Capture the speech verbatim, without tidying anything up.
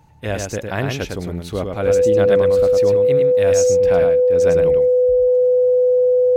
Erste Einschätzungen zur Palästina-Demonstration im ersten Teil der Sendung.